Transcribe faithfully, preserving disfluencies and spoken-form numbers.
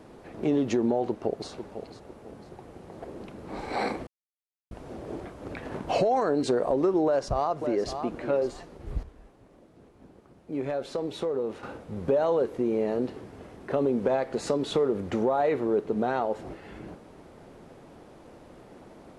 integer multiples. Horns are a little less obvious because you have some sort of bell at the end coming back to some sort of driver at the mouth.